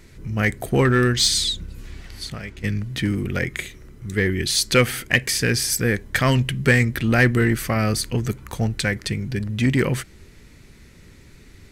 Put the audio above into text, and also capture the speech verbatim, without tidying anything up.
my quarters, so I can do like various stuff, access the account bank library files of the contacting the duty of